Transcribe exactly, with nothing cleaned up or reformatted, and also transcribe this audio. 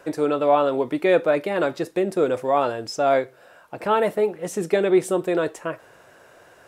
into another island would be good, but again, I've just been to another island, so I kind of think this is going to be something I tackle.